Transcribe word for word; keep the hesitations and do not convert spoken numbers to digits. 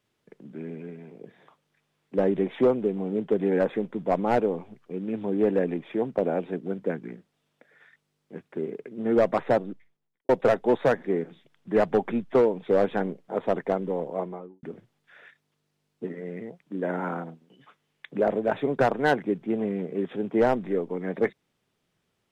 de la dirección del Movimiento de Liberación Tupamaro el mismo día de la elección para darse cuenta que este, no iba a pasar otra cosa que de a poquito se vayan acercando a Maduro. Eh, la, la relación carnal que tiene el Frente Amplio con el resto